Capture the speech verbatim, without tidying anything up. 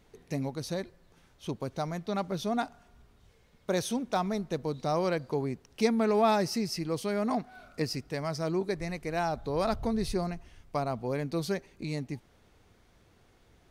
tengo que ser supuestamente una persona presuntamente portadora del COVID. ¿Quién me lo va a decir si lo soy o no? El sistema de salud, que tiene que dar todas las condiciones para poder entonces identificar.